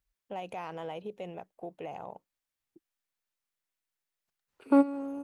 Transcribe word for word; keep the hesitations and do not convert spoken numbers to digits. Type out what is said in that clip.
รายการอะไรที่เป็นแบบกรุ๊ปแล้วอืม